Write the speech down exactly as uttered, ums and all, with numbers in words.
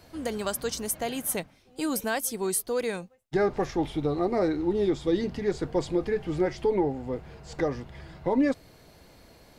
дальневосточной столицы и узнать его историю. Я пошел сюда, она, у нее свои интересы, посмотреть, узнать, что нового скажут. А у меня